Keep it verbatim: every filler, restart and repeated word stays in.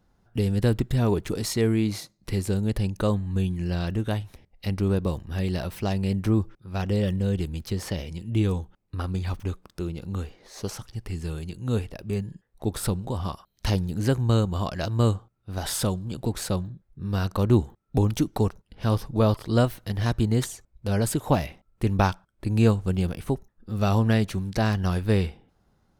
Đến với tập tiếp theo của chuỗi series Thế giới người thành công, mình là Đức Anh, Andrew bay bổng hay là Flying Andrew. Và đây là nơi để mình chia sẻ những điều mà mình học được từ những người xuất sắc nhất thế giới, những người đã biến cuộc sống của họ thành những giấc mơ mà họ đã mơ và sống những cuộc sống mà có đủ bốn trụ cột: health, wealth, love and happiness. Đó là sức khỏe, tiền bạc, tình yêu và niềm hạnh phúc. Và hôm nay chúng ta nói về